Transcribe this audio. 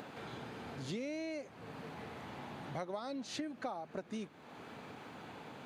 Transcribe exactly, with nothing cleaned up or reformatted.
ये भगवान शिव का प्रतीक